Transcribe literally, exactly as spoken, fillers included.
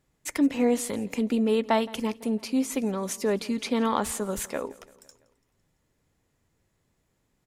This comparison can be made by connecting two signals to a two-channel oscilloscope.